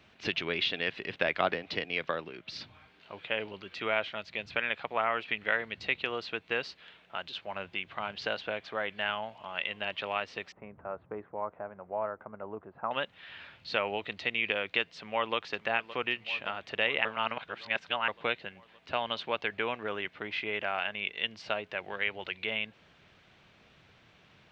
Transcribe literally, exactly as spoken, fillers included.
situation if, if that got into any of our loops. Okay, well, the two astronauts, again, spending a couple hours being very meticulous with this. Uh, just one of the prime suspects right now uh, in that July sixteenth uh, spacewalk, having the water come into Lucas' helmet. So we'll continue to get some more looks at that footage uh, today. Real quick and telling us what they're doing. Really appreciate uh, any insight that we're able to gain.